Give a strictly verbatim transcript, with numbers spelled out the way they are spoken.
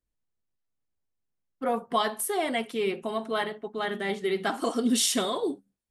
Pro- Pode ser, né? Que como a popular- popularidade dele tava lá no chão.